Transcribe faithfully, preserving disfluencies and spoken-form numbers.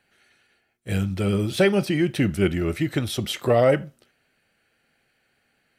And uh, same with the YouTube video. If you can subscribe